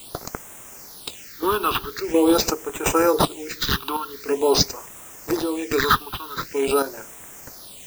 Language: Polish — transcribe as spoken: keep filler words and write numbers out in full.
Młynarz wyczuwał jeszcze pocieszający uścisk dłoni proboszcza. Widział jego zasmucone spojrzenie.